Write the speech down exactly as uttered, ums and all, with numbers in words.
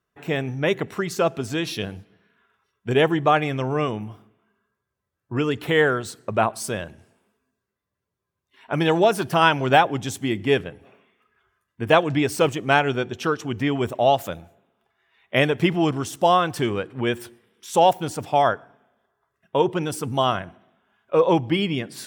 can make a presupposition that everybody in the room really cares about sin. I mean, there was a time where that would just be a given, that that would be a subject matter that the church would deal with often, and that people would respond to it with softness of heart, openness of mind, obedience